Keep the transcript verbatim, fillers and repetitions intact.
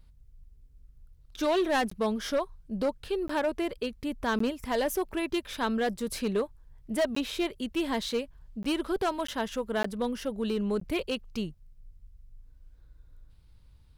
চোল রাজবংশ দক্ষিণ ভারতের একটি তামিল থ্যালাসোক্রেটিক সাম্রাজ্য ছিল, যা বিশ্বের ইতিহাসে দীর্ঘতম শাসক রাজবংশগুলির মধ্যে একটি।